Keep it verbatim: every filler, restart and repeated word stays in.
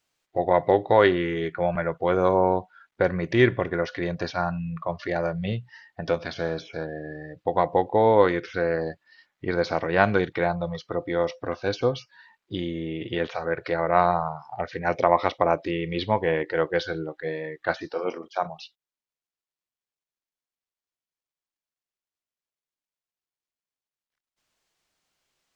poco a poco y como me lo puedo permitir porque los clientes han confiado en mí, entonces es eh, poco a poco irse, ir desarrollando, ir creando mis propios procesos y, y el saber que ahora al final trabajas para ti mismo, que creo que es en lo que casi todos luchamos.